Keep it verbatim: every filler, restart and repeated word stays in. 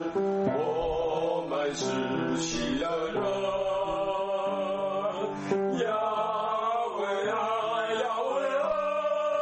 我们是喜乐人，